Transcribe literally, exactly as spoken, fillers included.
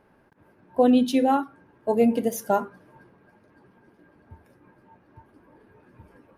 Konnichiwa, o genki desu ka?